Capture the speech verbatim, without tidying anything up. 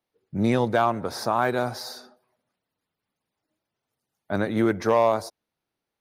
kneel down beside us, and that you would draw us